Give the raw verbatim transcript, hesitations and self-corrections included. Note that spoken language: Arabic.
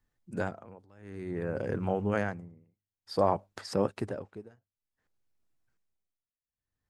لا والله، الموضوع يعني صعب سواء كده او كده.